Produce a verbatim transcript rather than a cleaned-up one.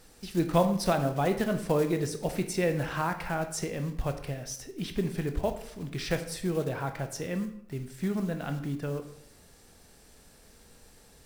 Herzlich willkommen zu einer weiteren Folge des offiziellen H K C M Podcast. Ich bin Philipp Hopf und Geschäftsführer der H K C M, dem führenden Anbieter